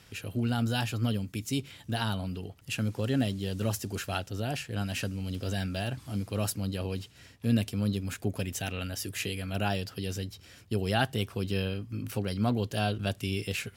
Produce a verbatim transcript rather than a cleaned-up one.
és a hullámzás az nagyon pici, de állandó. És amikor jön egy drasztikus változás, jelen esetben mondjuk az ember, amikor azt mondja, hogy ő neki mondjuk most kukoricára lenne szüksége, mert rájött, hogy ez egy jó játék, hogy fog egy magot, elveti, és